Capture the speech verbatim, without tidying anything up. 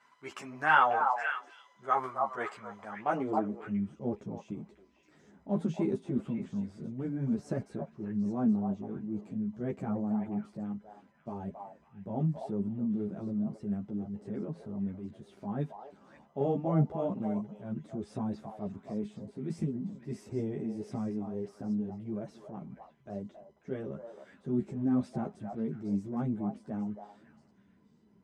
we can now, rather than breaking them down manually, we can use AutoSheet. AutoSheet has two functions, and within the setup, within the line manager, we can break our line groups down by B O M, so the number of elements in our bill of material, so maybe just five, or more importantly, um, to a size for fabrication. So this, in, this here is the size of a standard U S flatbed trailer. So we can now start to break these line groups down